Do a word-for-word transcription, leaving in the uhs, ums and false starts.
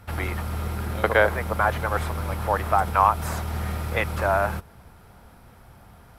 speed. Okay. I think the magic number is something like forty-five knots. It, uh,